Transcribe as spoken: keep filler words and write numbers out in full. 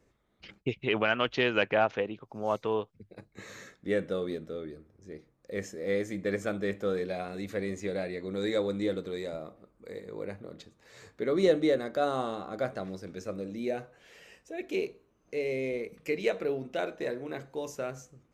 Buenas noches, de acá Federico, ¿cómo va todo? Bien, todo bien, todo bien. Sí. Es, es interesante esto de la diferencia horaria, que uno diga buen día, el otro día eh, buenas noches. Pero bien, bien, acá, acá estamos empezando el día. ¿Sabes qué? Eh, quería preguntarte algunas cosas